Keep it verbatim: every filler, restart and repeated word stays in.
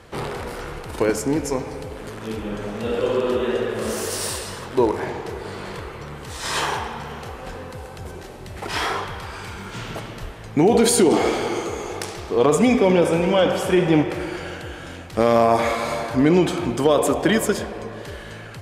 Поясниця. Добре. Ну вот и все. Разминка у меня занимает в среднем э, минут двадцать-тридцать.